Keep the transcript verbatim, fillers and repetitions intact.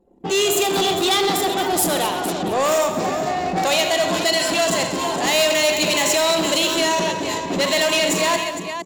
Y siendo lesbiana, ser profesora. Oh, todavía están ocultas nerviosas. Hay una discriminación brígida desde la universidad.